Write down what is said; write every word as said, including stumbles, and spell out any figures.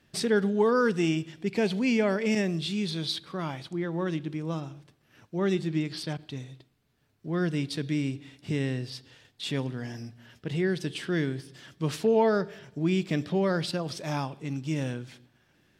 considered worthy because we are in Jesus Christ. We are worthy to be loved, worthy to be accepted, worthy to be His children. But here's the truth. Before we can pour ourselves out and give,